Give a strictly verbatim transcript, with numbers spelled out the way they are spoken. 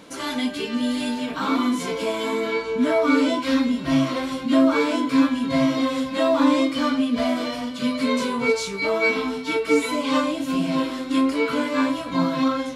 Gonna keep me in your arms again. No, I ain't coming back. No, I ain't coming back. No, I ain't coming back. You can do what you want. You can say how you feel. You can cry all you want.